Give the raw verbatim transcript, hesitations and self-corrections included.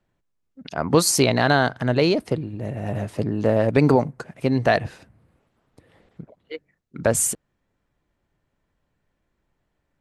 بص يعني انا انا ليا في ال في البينج بونج، اكيد انت عارف. بس